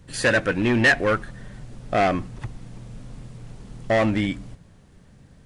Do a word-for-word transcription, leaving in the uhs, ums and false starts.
set up a new network um, on the